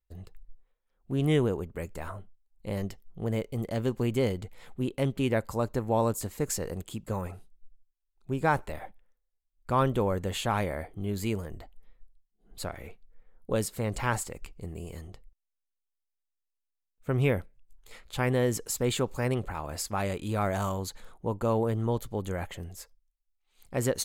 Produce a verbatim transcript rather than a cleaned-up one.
We knew it would break down, and when it inevitably did, we emptied our collective wallets to fix it and keep going. We got there. Gondor, the Shire, New Zealand, sorry, was fantastic in the end. From here, China's spatial planning prowess via E R Ls will go in multiple directions. As it